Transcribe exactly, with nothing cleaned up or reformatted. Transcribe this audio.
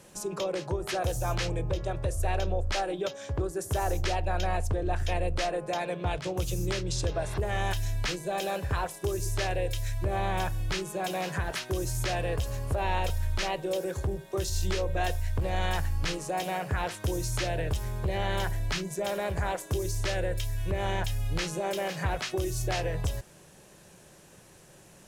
این کار گذر زمونه بگم پسر مفبره یا دوز سر گردن است بالاخره در دهن مردمو که نمیشه بس نه میزنن حرف پشت سرت نه میزنن حرف پشت سرت فرق نداره خوب باشی یا بد نه میزنن حرف پشت سرت نه میزنن حرف پشت سرت نه میزنن حرف پشت سرت